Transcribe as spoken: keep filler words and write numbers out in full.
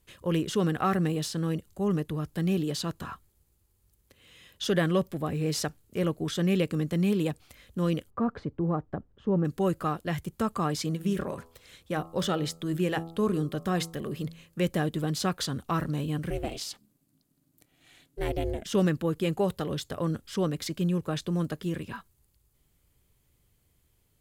oli Suomen armeijassa noin kolmetuhattaneljäsataa. Sodan loppuvaiheessa elokuussa neljäkymmentäneljä noin kaksituhatta Suomen poikaa lähti takaisin Viroon ja osallistui vielä torjuntataisteluihin vetäytyvän Saksan armeijan riveissä. Näiden Suomen poikien kohtaloista on suomeksikin julkaistu monta kirjaa.